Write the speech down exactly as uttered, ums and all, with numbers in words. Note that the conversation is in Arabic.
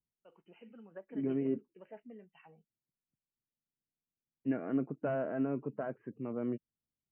فكنت بحب المذاكره جدا، بس جميل. كنت بخاف من الامتحانات. لا انا كنت انا كنت عكسك، ما بعملش